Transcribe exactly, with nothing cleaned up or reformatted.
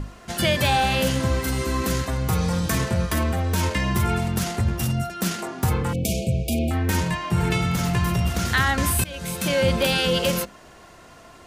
today. I'm six today. It's